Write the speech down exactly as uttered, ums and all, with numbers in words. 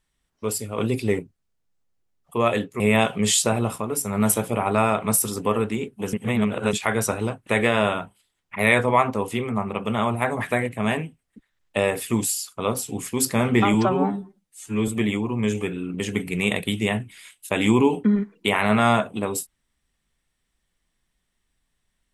بصي هقول لك ليه. هو البرو هي مش سهله خالص ان انا اسافر على ماسترز بره، دي لازم ما نقدرش حاجه سهله، محتاجه محتاجه طبعا توفيق من عند ربنا اول حاجه، محتاجه كمان آه فلوس خلاص، وفلوس كمان اه باليورو. طبعا. فلوس باليورو مش بال... مش بالجنيه اكيد يعني. فاليورو، مم. يعني انا لو